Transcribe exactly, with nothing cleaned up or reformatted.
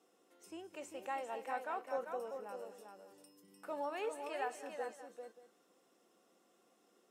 sin que se caiga el cacao por todos lados. Como veis, queda súper súper